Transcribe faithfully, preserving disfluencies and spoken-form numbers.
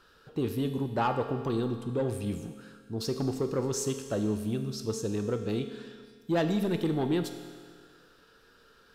T V grudado acompanhando tudo ao vivo. Não sei como foi para você que está aí ouvindo, se você lembra bem. E a Lívia naquele momento